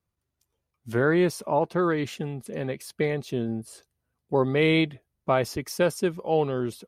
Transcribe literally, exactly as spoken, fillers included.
Various alterations and expansions were made by successive owners